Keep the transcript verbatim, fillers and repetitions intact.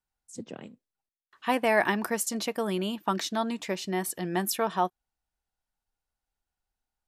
to join. Hi there, I'm Kristen Ciccolini, functional nutritionist and menstrual health